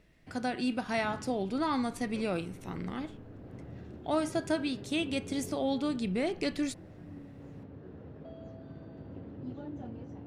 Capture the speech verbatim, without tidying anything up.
ne kadar iyi bir hayatı olduğunu anlatabiliyor insanlar. Oysa tabii ki getirisi olduğu gibi götürüsü